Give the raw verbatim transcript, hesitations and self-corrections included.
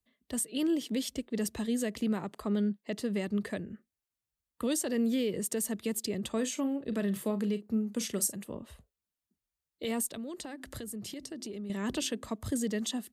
das ähnlich wichtig wie das Pariser Klimaabkommen hätte werden können. Größer denn je ist deshalb jetzt die Enttäuschung über den vorgelegten Beschlussentwurf. Erst am Montag präsentierte die emiratische C O P-Präsidentschaft